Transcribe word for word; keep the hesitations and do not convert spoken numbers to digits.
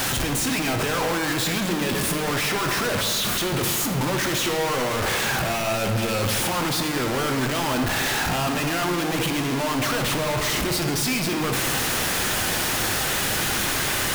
it's been sitting out there, or you're just using it for short trips to the grocery store or uh, the pharmacy or wherever you're going, um, and you're not really making any long trips. Well, this is the season where